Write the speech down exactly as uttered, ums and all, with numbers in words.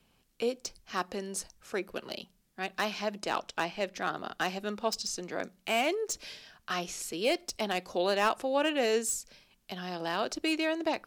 It happens frequently, right? I have doubt, I have drama, I have imposter syndrome, and I see it and I call it out for what it is, and I allow it to be there in the background.